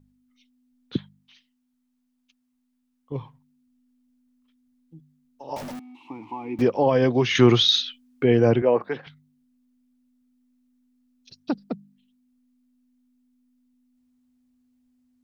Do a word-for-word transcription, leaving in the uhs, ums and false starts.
Oh. Ah, haydi A'ya koşuyoruz. Beyler kalkın.